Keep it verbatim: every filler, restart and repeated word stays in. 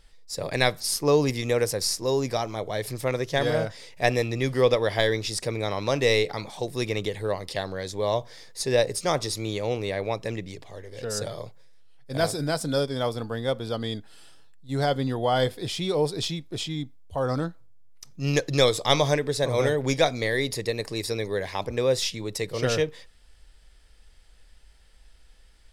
So, and I've slowly, if you notice, I've slowly gotten my wife in front of the camera. Yeah. And then the new girl that we're hiring, she's coming on on Monday. I'm hopefully going to get her on camera as well, so that it's not just me only. I want them to be a part of it. Sure. So, and that's, uh, and that's another thing that I was going to bring up is, I mean, you having your wife, is she also, is she, is she part owner? No, no, so I'm one hundred percent okay. owner. We got married, so technically if something were to happen to us, she would take ownership. Sure.